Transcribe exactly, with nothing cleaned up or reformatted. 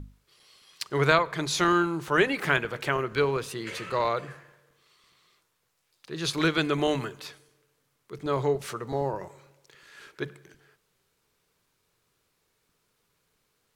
And without concern for any kind of accountability to God, they just live in the moment with no hope for tomorrow. But